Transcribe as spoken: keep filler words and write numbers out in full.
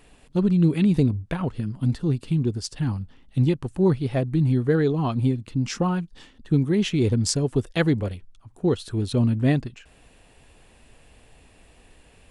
Nobody knew anything about him until he came to this town, and yet before he had been here very long he had contrived to ingratiate himself with everybody, of course to his own advantage.